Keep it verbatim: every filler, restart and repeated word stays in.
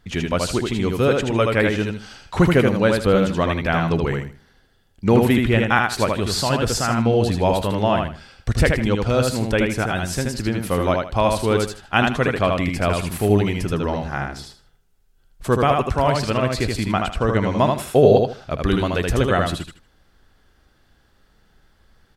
by switching your virtual location quicker than Wes Burns running down the wing. NordVPN acts like your cyber Sam Morsey whilst online, protecting your personal data and sensitive info like passwords and credit card details from falling into the wrong hands. For about the price of an I T F C Match program a month or a Blue Monday Telegram subscription,